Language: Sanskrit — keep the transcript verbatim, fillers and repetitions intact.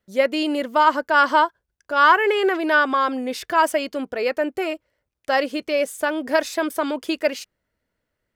यदि निर्वाहकाः कारणेन विना मां निष्कासयितुं प्रयतन्ते तर्हि ते सङ्घर्षं सम्मुखीकरिष्यन्ति।